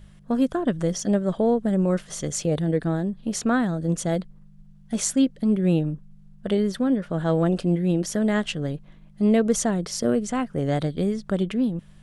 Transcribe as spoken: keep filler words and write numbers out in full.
While he thought of this and of the whole metamorphosis he had undergone, he smiled and said, "I sleep and dream, but it is wonderful how one can dream so naturally, and know besides so exactly that it is but a dream."